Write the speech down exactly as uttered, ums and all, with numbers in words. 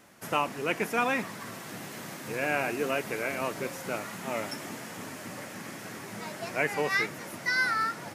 Stop. You like it, Sally? Yeah, you like it, eh? Oh, good stuff. All right. Nice horses.